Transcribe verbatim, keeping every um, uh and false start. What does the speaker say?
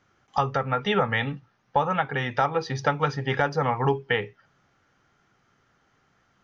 Alternativament, poden acreditar-les si estan classificats en el grup P.